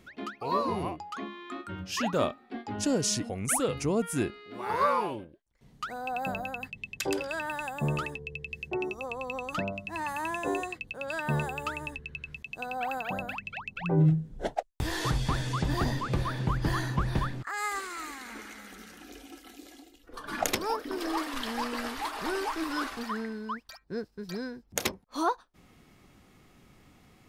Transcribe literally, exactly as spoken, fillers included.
哦，是的，这是红色桌子。哇哦！呃呃呃呃啊！